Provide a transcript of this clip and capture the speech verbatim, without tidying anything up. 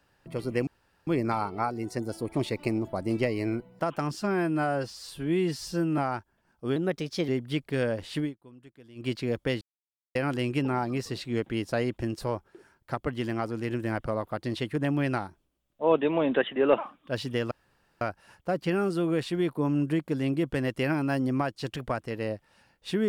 就是在为那啊凌晨的所中些跟华电家人，他当时呢，随时呢，为么这些这个是为我们这个邻居这个被，然后邻居呢，也是是个被在平常，卡不吉林啊，就连着那漂亮，真是就那么呢。哦，那么这是的了，这是的了。啊，他经常这个是为我们这个邻居本来点上呢，你妈接触把的嘞，是为。